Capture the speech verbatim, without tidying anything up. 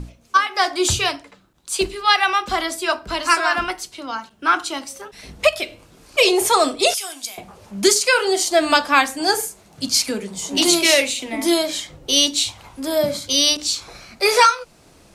Arda düşün. Tipi var ama parası yok. Parası tamam. var ama tipi var. Ne yapacaksın? Peki bir insanın ilk önce dış görünüşüne mi bakarsınız? İç görünüşüne. İç görünüşüne. Dış. İç. Dış. İç. İnsan